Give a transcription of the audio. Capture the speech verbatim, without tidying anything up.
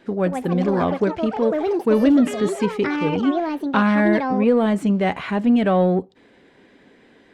towards the middle of, where people, where women specifically are realizing that having it all